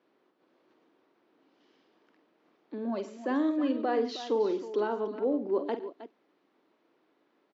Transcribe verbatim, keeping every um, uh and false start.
мой самый большой слава богу от